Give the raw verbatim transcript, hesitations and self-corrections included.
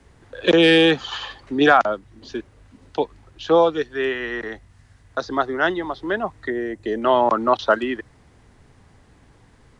Eh, mirá, se, po, yo desde hace más de un año más o menos que, que no, no salí de